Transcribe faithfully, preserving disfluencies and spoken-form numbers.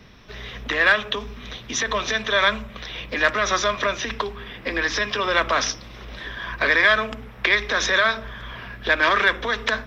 del Alto y se concentrarán en la Plaza San Francisco, en el centro de La Paz. Agregaron que esta será la mejor respuesta